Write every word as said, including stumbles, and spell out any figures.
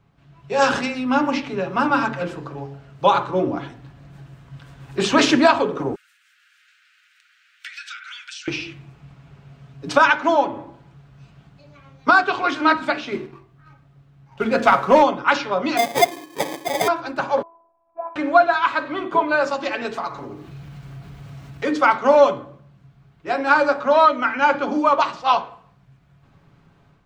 يا أخي ما مشكلة، ما معك ألف كرون، ضاع كرون واحد. السويش بياخذ كرون، تدفع كرون بالسويش، ادفع كرون، ما تخرج ما تدفع شيء. تريد ادفع كرون عشرة مئة، أنت حر، لكن ولا أحد منكم لا يستطيع أن يدفع كرون. ادفع كرون، لأن هذا كرون معناته هو بحصة.